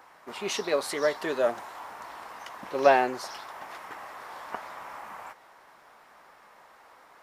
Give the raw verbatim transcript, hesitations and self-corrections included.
You should be able to see right through the, the lens.